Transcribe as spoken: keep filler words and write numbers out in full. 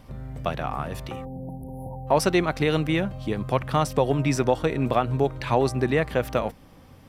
bei der AfD. Außerdem erklären wir hier im Podcast, warum diese Woche in Brandenburg tausende Lehrkräfte auf